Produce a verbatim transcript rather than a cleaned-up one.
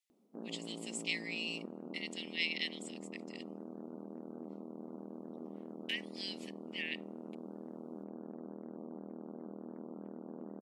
which is also scary in its own way and also expected. I love that